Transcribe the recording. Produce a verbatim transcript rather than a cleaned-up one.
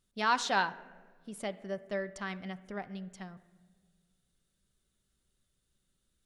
"Yasha," he said for the third time in a threatening tone.